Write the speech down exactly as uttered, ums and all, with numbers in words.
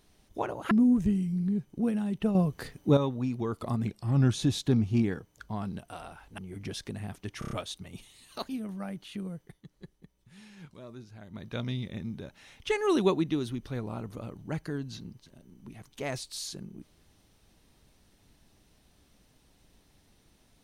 What do I... Moving when I talk. Well, we work on the honor system here. On, uh, you're just going to have to trust me. Oh, you're right, sure. Well, this is Harry, my dummy, and uh, generally what we do is we play a lot of uh, records, and, and we have guests, and we